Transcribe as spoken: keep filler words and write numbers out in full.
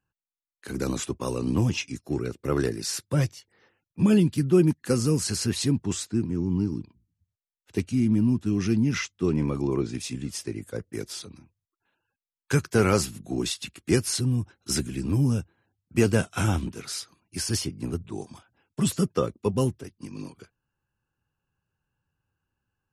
Когда наступала ночь и куры отправлялись спать, маленький домик казался совсем пустым и унылым. В такие минуты уже ничто не могло развеселить старика Петсона. Как-то раз в гости к Петсону заглянула Беда Андерсон из соседнего дома. Просто так, поболтать немного.